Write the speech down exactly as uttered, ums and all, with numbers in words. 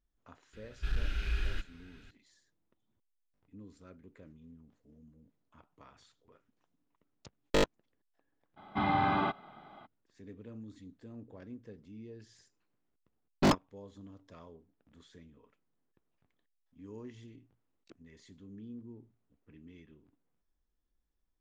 a festa das luzes e nos abre o caminho rumo à Páscoa. Celebramos então quarenta dias após o Natal do Senhor. E hoje, nesse domingo, o primeiro